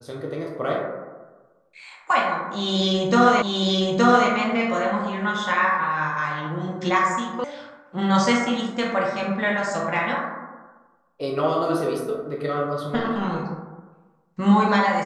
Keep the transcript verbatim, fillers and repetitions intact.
que tengas por ahí. Bueno, y todo, y todo depende, podemos irnos ya a, a algún clásico. No sé si viste, por ejemplo, Los Soprano. Eh, no, no los he visto. ¿De qué van más o menos? Muy mala